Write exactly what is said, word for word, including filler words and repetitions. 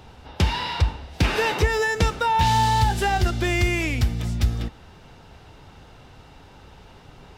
They're killing the birds and the bees.